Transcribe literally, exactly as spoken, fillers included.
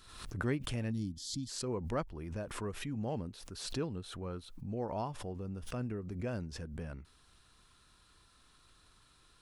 The great cannonade ceased so abruptly that for a few moments the stillness was more awful than the thunder of the guns had been.